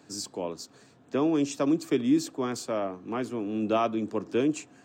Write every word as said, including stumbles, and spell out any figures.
escolas. Então, a gente está muito feliz com essa, mais um dado importante,